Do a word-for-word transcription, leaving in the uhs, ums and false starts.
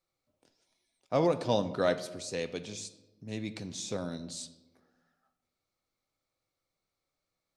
I wouldn't call them gripes per se, but just maybe concerns.